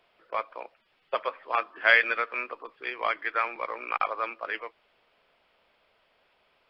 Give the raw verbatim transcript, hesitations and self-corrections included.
பார்த்தோம். தபஸ்வாத்தியாய நிரதம் தபஸ்வி வாக்கியதாம் வரும் நாரதம் பரிவ